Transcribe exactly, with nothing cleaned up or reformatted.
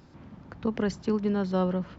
кто простил динозавров